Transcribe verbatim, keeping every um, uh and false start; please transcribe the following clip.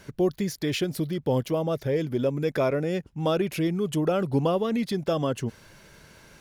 એરપોર્ટથી સ્ટેશન સુધી પહોંચવામાં થયેલ વિલંબને કારણે મારી ટ્રેનનું જોડાણ ગુમાવવાની ચિંતામાં છું.